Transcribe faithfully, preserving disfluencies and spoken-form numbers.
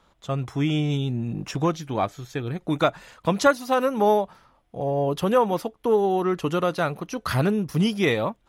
전 부인 주거지도 압수수색을 했고, 그러니까 검찰 수사는 뭐 어, 전혀 뭐 속도를 조절하지 않고 쭉 가는 분위기예요.